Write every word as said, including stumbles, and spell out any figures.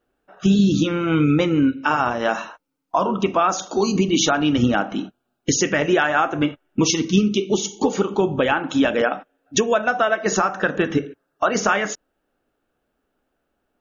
तीहिम मिन आया, और उनके पास कोई भी निशानी नहीं आती। इससे पहली आयात में मुशरिकीन के उस कुफ्र को बयान किया गया जो वो अल्लाह ताला के साथ करते थे, और इस आयत